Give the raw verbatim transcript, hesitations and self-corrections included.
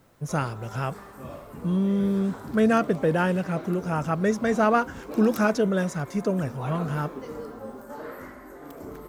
สามนะครับอืมไม่น่าเป็นไปได้นะครับคุณลูกค้าครับไม่ไม่ทราบว่าคุณลูกค้าเจอแมลงสาบที่ตรงไหนของห้องครับ